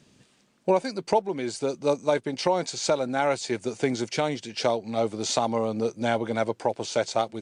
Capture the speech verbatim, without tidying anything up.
Well, I think the problem is that, that they've been trying to sell a narrative that things have changed at Cheltenham over the summer and that now we're going to have a proper set-up with